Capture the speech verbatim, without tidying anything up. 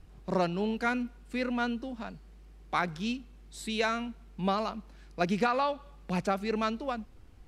renungkan firman Tuhan. Pagi, siang, malam. Lagi galau, baca firman Tuhan.